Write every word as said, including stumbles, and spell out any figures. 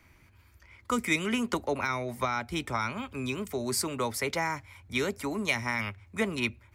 Câu chuyện liên tục ồn ào và thi thoảng những vụ xung đột xảy ra giữa chủ nhà hàng, doanh nghiệp